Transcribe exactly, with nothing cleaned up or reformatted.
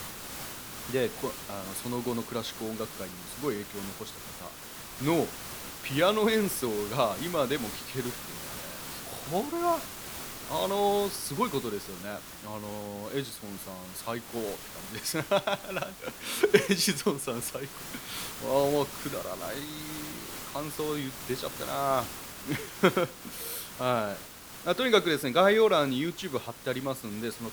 でこあのその後のクラシック音楽界にもすごい影響を残した方のピアノ演奏が今でも聴けるっていうのはね、これはあのー、すごいことですよね。あのー、エジソンさん最高って感じですエジソンさん最高。ああもうくだらない感想出ちゃったなはい、あとにかくですね概要欄に YouTube 貼ってありますんで、その